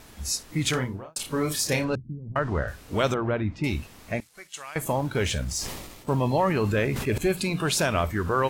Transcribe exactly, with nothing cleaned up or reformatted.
featuring rust-proof stainless steel hardware, weather-ready teak, and quick-dry foam cushions. For Memorial Day, get fifteen percent off your Burrow